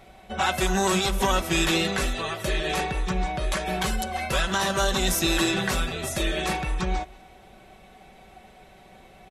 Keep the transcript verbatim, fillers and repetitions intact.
Happy movie for feeling. Where my money sitting.